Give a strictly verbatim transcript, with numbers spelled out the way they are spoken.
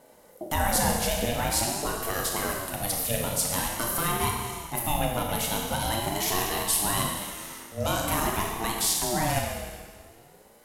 There was a G P Racing podcast now, it was a few months ago. I'll find it before we publish it. I'll put a link in the show notes where Mark Gallagher makes a brilliant